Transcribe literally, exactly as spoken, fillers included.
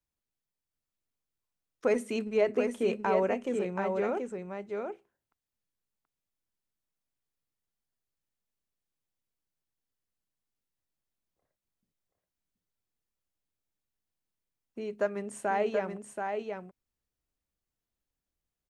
Pues sí, fíjate Pues sí, que ahora fíjate que soy que ahora mayor, que soy mayor, sí, también sí, sabía también sabía.